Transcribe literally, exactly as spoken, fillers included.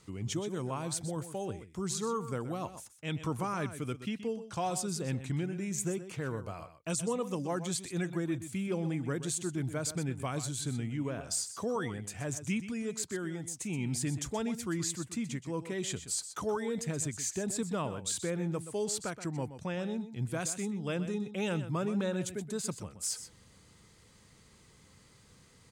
to enjoy their lives more fully, preserve their wealth, and provide for the people, causes, and communities they care about. As one of the largest integrated fee-only registered investment advisors in the U S, Corient has deeply experienced teams in twenty-three strategic locations. Corient has extensive knowledge spanning the full spectrum of planning, investing, lending, and money management disciplines.